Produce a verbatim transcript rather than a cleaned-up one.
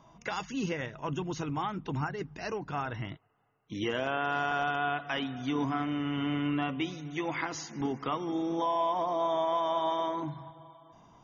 काफी है और जो मुसलमान तुम्हारे पैरोकार हैं। या अय्युहन नबिय्यु हस्बुकल्लाह,